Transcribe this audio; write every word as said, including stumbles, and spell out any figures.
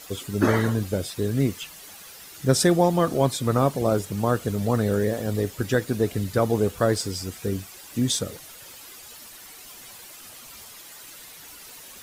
was for the million invested in each. Now, say Walmart wants to monopolize the market in one area, and they've projected they can double their prices if they do so.